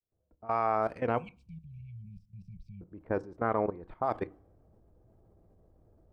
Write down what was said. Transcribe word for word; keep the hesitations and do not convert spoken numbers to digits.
Uh, and I because it's not only a topic,